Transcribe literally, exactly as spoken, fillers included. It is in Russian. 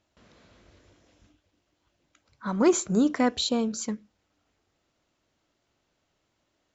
а мы с никой общаемся